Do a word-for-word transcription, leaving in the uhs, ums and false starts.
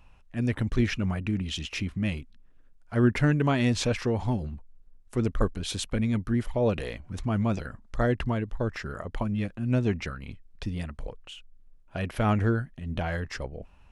and the completion of my duties as chief mate, I returned to my ancestral home for the purpose of spending a brief holiday with my mother prior to my departure upon yet another journey to the Antipodes. I had found her in dire trouble.